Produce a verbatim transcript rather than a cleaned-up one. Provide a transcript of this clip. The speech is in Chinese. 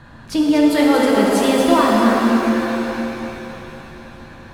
今天最后这个阶段呢，